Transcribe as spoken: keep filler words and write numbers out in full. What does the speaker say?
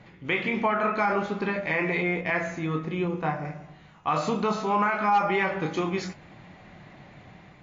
Baking powder का अनुसूत्र N A S C O three होता है। अशुद्ध सोना का व्यक्त चौबीस